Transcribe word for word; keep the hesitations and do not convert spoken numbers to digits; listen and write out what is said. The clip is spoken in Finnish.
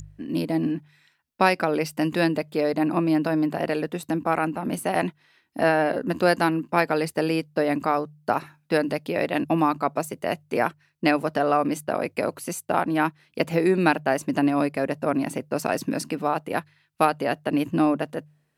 niiden paikallisten työntekijöiden omien toimintaedellytysten parantamiseen. Me tuetaan paikallisten liittojen kautta työntekijöiden omaa kapasiteettia neuvotella omista oikeuksistaan ja että he ymmärtäisivät, mitä ne oikeudet on ja sitten osaisivat myöskin vaatia, vaatia, että niitä noudatetaan.